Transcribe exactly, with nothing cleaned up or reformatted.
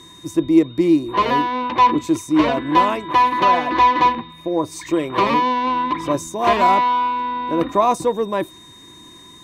is to be a B, right? Which is the uh, ninth fret, fourth string, right? So I slide up, then I cross over with my